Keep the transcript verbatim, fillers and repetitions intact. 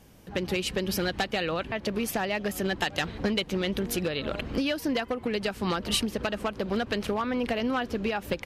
Pentru ei și pentru sănătatea lor ar trebui să aleagă sănătatea în detrimentul țigărilor. Eu sunt de acord cu legea fumatului și mi se pare foarte bună pentru oamenii care nu ar trebui afectați